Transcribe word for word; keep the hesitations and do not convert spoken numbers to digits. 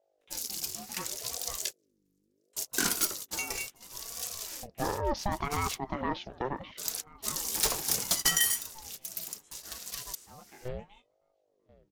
بس ما تقلقش ما تقلقش ما تقلقش.